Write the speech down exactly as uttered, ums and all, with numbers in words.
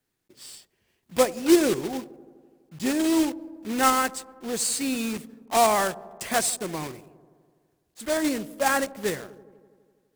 But you do not receive our testimony. It's very emphatic there.